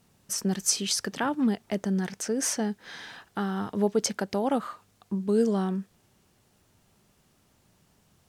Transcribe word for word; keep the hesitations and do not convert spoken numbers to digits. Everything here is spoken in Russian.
с нарциссической травмой — это нарциссы, в опыте которых было